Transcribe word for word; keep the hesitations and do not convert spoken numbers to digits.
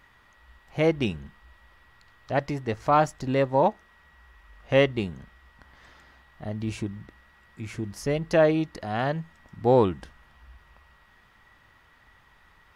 heading. That is the first level heading, and you should you should center it and bold.